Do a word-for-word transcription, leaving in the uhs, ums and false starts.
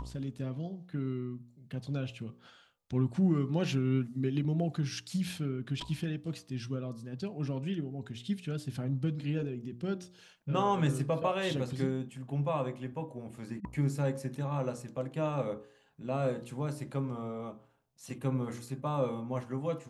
ça l'était avant que, qu'à ton âge, tu vois. Pour le coup, euh, moi, je, mais les moments que je kiffe, euh, que je kiffais à l'époque, c'était jouer à l'ordinateur. Aujourd'hui, les moments que je kiffe, tu vois, c'est faire une bonne grillade avec des potes. Non, mais c'est euh, pas faire pareil parce jacuzzi. que tu le compares avec l'époque où on faisait que ça, et cetera. Là, c'est pas le cas. Euh, Là, euh, tu vois, c'est comme, euh, c'est comme, euh, je sais pas, euh, moi je le vois, tu